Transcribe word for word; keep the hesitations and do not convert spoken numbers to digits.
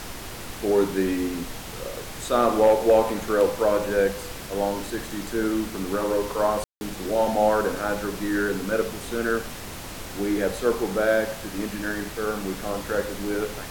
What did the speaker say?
for the uh, sidewalk walking trail projects along sixty-two from the railroad crossing to Walmart and Hydro Gear and the medical center. We have circled back to the engineering firm we contracted with.